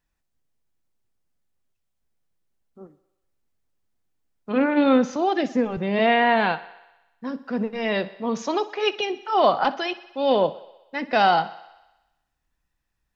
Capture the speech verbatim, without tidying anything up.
うん。うーん、そうですよね。なんかね、もうその経験と、あと一個、なんか、